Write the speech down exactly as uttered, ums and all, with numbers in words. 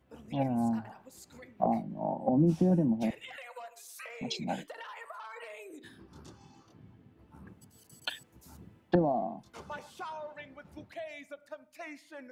でも、あの、お水よりもね、もしない。では、